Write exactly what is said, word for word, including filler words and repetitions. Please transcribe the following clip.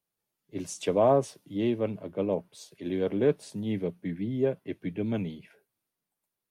Ils chavals jevan a galops e lüer lüts gniva plü via e plü damaniv.